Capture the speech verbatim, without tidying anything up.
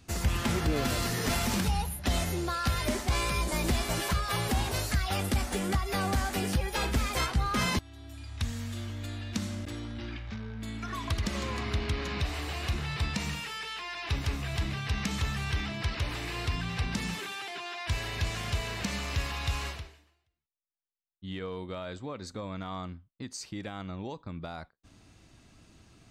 Yo guys, what is going on? It's Hiran and welcome back.